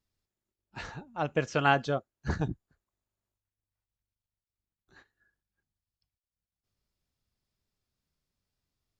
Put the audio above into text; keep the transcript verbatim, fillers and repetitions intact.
al personaggio.